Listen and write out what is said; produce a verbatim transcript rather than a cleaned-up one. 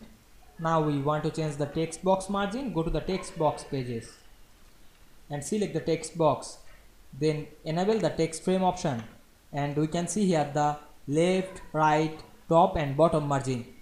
Now we want to change the text box margin. Go to the text box pages and select the text box, then enable the text frame option, and we can see here the left, right, top and bottom margin.